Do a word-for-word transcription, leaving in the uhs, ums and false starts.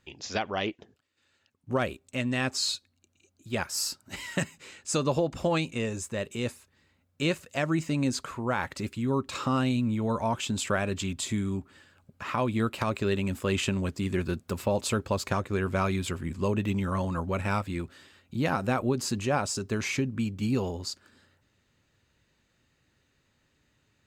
Is that right? Right. And that's, yes. So the whole point is that if if everything is correct, if you're tying your auction strategy to how you're calculating inflation with either the default surplus calculator values or if you load it in your own or what have you, yeah, that would suggest that there should be deals